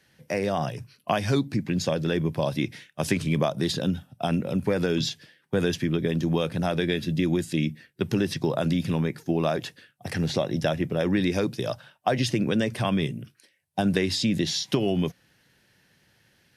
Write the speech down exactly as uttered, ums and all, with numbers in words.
A I. I hope people inside the Labour Party are thinking about this and and, and where those where those people are going to work and how they're going to deal with the, the political and the economic fallout. I kind of slightly doubt it, but I really hope they are. I just think when they come in and they see this storm of